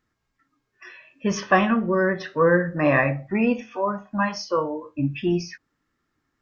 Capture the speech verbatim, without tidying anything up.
His final words were, "May I breathe forth my soul in peace."